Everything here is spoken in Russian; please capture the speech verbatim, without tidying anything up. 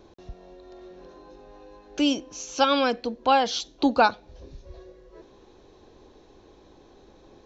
Ты самая тупая штука.